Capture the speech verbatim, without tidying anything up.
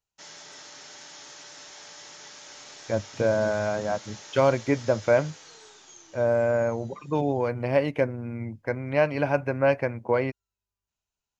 كانت آه، يعني اتشهرت جدا، فاهم. آه وبرضه النهائي كان كان يعني إلى حد ما كان كويس.